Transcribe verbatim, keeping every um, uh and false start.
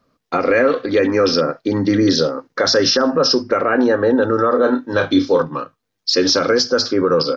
Arrel llenyosa, indivisa, que s'eixampla subterràniament en un òrgan napiforme, sense restes fibroses.